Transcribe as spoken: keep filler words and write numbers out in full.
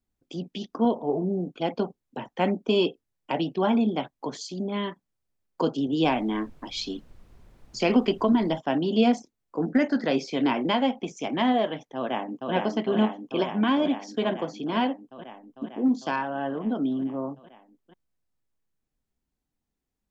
típico o un plato bastante habitual en la cocina cotidiana allí? O sea, algo que coman las familias con un plato tradicional, nada especial, nada de restaurante. Una cosa que uno, que las madres suelen cocinar un sábado, un domingo.